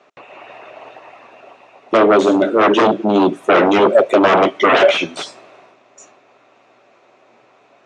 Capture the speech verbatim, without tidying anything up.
There was an urgent need for new economic directions.